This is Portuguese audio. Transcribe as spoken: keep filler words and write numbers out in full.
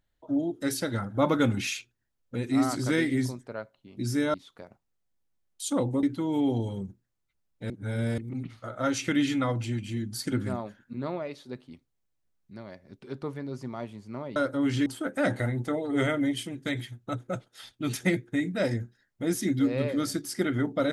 U S H, Baba Ganoush. É, Ah, Isso é, acabei de isso encontrar aqui. isso é, Isso, cara. só, o bonito, a- acho que é original de, de, de escrever. Não, não é isso daqui. Não é. Eu, tô- eu tô vendo as imagens, não é É, isso. é o jeito. É, cara, então eu realmente não tenho, não tenho nem ideia. Mas assim, do, do que você É, descreveu,